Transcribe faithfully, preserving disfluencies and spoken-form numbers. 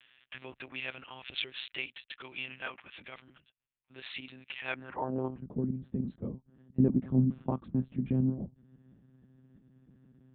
I vote that we have an officer of state to go in and out with the government, with a seat in the cabinet or not according as things go, and that we call him Foxmaster General.